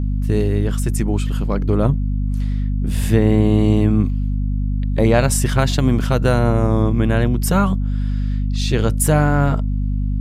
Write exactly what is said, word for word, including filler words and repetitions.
יחסי ציבור של חברה גדולה, והיה לה שיחה שם עם אחד המנהלי מוצר, שרצה